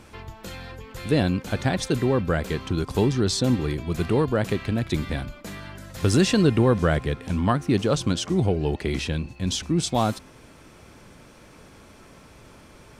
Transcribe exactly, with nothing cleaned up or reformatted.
Then, attach the door bracket to the closer assembly with the door bracket connecting pin. Position the door bracket and mark the adjustment screw hole location in screw slots